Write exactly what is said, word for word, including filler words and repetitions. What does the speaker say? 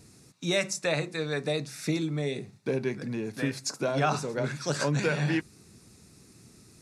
Jetzt, der hat, der hat viel mehr. Der hat irgendwie fünfzig Tage ja, so. Gell? Und, äh, wie